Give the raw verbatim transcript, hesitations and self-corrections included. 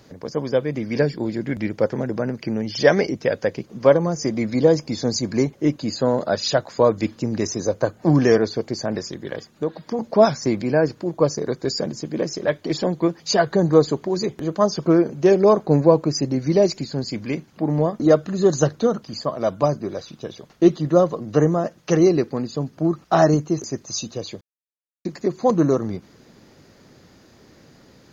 C'est pour ça que vous avez des villages aujourd'hui du département de Bandung qui n'ont jamais été attaqués. Vraiment, c'est des villages qui sont ciblés et qui sont à chaque fois victimes de ces attaques ou les ressortissants de ces villages. Donc pourquoi ces villages, pourquoi ces ressortissants de ces villages? C'est la question que chacun doit se poser. Je pense que dès lors qu'on voit que c'est des villages qui sont ciblés, pour moi, il y a plusieurs acteurs qui sont à la base de la situation et qui doivent vraiment créer les conditions pour arrêter cette situation. C'est qu'ils font de leur mieux.